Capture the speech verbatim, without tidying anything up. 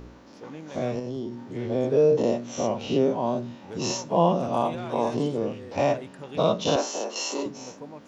And remember that from here on, it's all about owning your pet, not just as kids.